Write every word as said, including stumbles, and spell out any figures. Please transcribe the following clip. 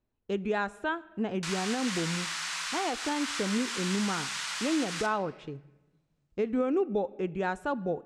Eduasa na eduanan bɔ mu. Na yɛka nkyɛmu enum a yɛnya do awɔtwe. Eduonu bɔ eduasa bɔ